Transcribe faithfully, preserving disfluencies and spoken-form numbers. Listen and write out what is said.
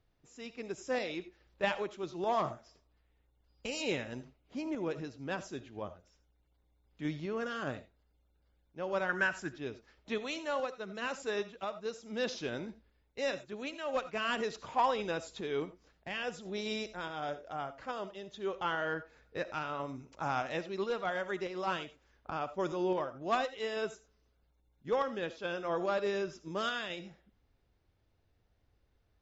seeking to save that which was lost. And he knew what his message was. Do you and I know what our message is? Do we know what the message of this mission is? Do we know what God is calling us to as we uh, uh, come into our, um, uh, as we live our everyday life uh, for the Lord? What is your mission, or what is my